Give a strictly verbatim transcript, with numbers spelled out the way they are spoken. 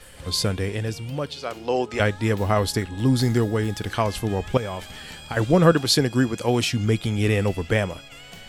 on Sunday. And as much as I loathe the idea of Ohio State losing their way into the college football playoff, I one hundred percent agree with O S U making it in over Bama.